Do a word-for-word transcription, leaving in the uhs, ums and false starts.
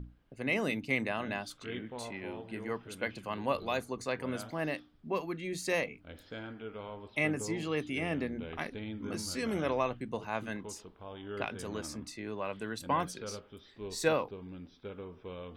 If an alien came down and asked you to give your perspective on what life looks like on this planet, what would you say? And it's usually at the end, and I'm assuming that a lot of people haven't gotten to listen to a lot of the responses. So,